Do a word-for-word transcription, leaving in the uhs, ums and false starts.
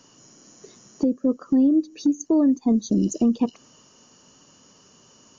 They proclaimed peaceful intentions and kept